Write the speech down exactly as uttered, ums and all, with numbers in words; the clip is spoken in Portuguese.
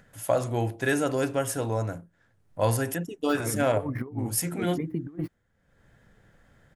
faz gol. Três a dois Barcelona. Aos oitenta e dois, assim, ó. Acabou o jogo. cinco minutos. oitenta e dois.